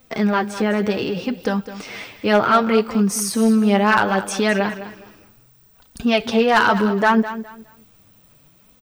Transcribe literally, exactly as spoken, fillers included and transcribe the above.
en la tierra de Egipto, y el hambre consumirá la tierra, y aquella abundancia